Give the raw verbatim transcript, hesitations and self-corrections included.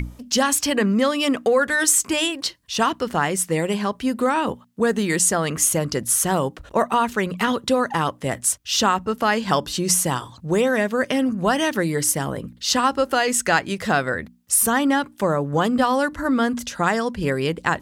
Just hit a million orders stage? Shopify's there to help you grow. Whether you're selling scented soap or offering outdoor outfits, Shopify helps you sell. Wherever and whatever you're selling, Shopify's got you covered. Sign up for a one dollar per month trial period at